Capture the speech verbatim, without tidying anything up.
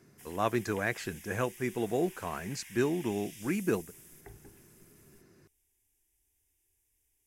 The Love into Action to help people of all kinds build or rebuild them.